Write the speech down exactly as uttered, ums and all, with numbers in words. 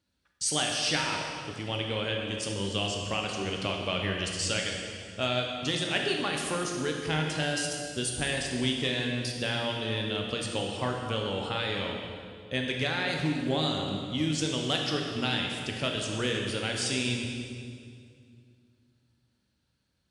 slash shop if you want to go ahead and get some of those awesome products we're going to talk about here in just a second. Uh, Jason, I did my first rib contest this past weekend down in a place called Hartville, Ohio. And the guy who won used an electric knife to cut his ribs, and I've seen